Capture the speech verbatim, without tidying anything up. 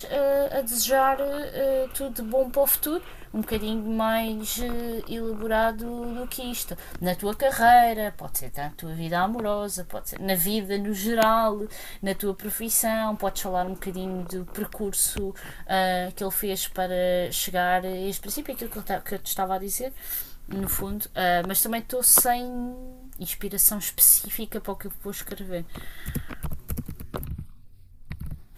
uh, a desejar uh, tudo de bom para o futuro, um bocadinho mais uh, elaborado do que isto. Na tua carreira, pode ser na tua vida amorosa, pode ser na vida no geral, na tua profissão, podes falar um bocadinho do percurso uh, que ele fez para chegar a este princípio, aquilo que eu, que eu te estava a dizer, no fundo, uh, mas também estou sem inspiração específica para o que eu vou escrever.